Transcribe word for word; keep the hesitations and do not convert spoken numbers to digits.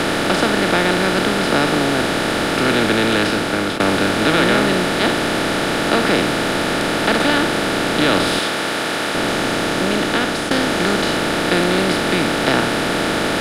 Og så vil jeg bare gerne høre, hvad du vil svare på nogle af dem. Du vil din veninde læse, hvad jeg vil svare om det. Det vil jeg gerne. Ja. Okay. Er du klar? Yes. Min absolut yndlingsby er